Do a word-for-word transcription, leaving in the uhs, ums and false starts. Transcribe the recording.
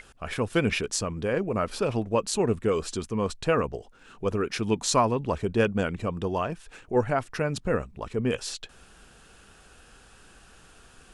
I shall finish it some day when I've settled what sort of ghost is the most terrible, whether it should look solid like a dead man come to life, or half transparent like a mist.